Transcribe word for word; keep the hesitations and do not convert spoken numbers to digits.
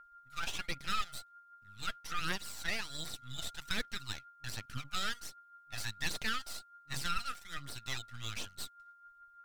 The question becomes, what drives sales most effectively? Is it coupons? Is it discounts? Is it other forms of deal promotions?